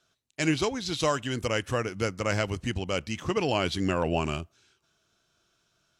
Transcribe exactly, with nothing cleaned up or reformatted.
And there's always this argument that I try to that, that I have with people about decriminalizing marijuana,